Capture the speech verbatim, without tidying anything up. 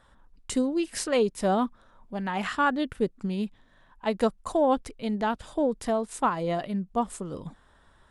Two weeks later, when I had it with me, I got caught in that hotel fire in Buffalo.